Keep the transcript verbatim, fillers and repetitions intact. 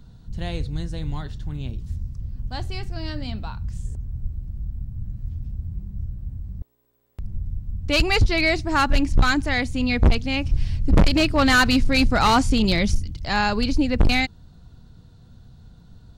Today is Wednesday, March twenty-eighth. Let's see what's going on in the inbox. Thank Miz Jiggers for helping sponsor our senior picnic. The picnic will now be free for all seniors. Uh, we just need the parents.